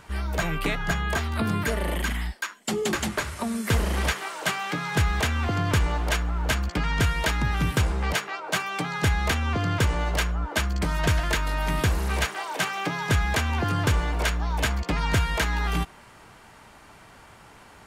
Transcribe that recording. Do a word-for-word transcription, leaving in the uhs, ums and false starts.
¿Un qué? Un grrr. Un grrr.